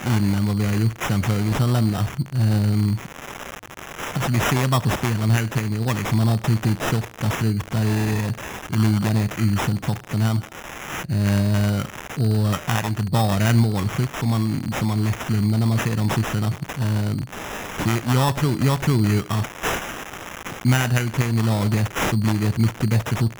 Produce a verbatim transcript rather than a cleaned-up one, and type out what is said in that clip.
innan vad vi har gjort sen Ferguson lämnade. Um, alltså vi ser bara på spelarna här ute i år liksom. Man har tryckt ut tjugoåtta slutar i, i ligan i ett uselt Tottenham. Uh, och är inte bara en målskytt som man, som man lätt glömmer när man ser de siffrorna. Uh, jag, tror, jag tror ju att med Harry Kane i laget så blir det ett mycket bättre fot-